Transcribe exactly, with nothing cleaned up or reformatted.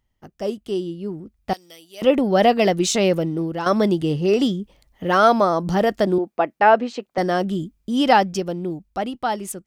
ಕೈಕೇಯಿಯು ತನ್ನ ಎರಡು ವರಗಳ ವಿಷಯವನ್ನು ರಾಮನಿಗೆ ಹೇಳಿ, ರಾಮ ಭರತನು ಪಟ್ಟಾಭಿಷಿಕ್ತನಾಗಿ ಈ ರಾಜ್ಯವನ್ನು ಪರಿಪಾಲಿಸುತ್ತಾನೆ